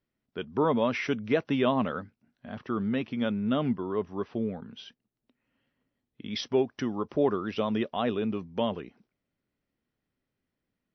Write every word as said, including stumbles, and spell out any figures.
that Burma should get the honor after making a number of reforms. He spoke to reporters on the island of Bali.